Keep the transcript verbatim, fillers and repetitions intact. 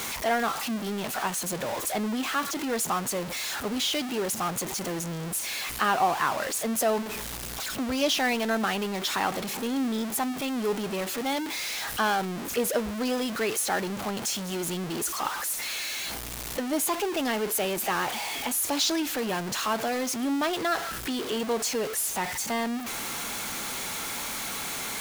that are not convenient for us as adults. And we have to be responsive, or we should be responsive to those needs at all hours. And so reassuring and reminding your child that if they need something, you'll be there for them, um, is a really great starting point to using these clocks. The second thing I would say is that, especially for young toddlers, you might not be able to expect them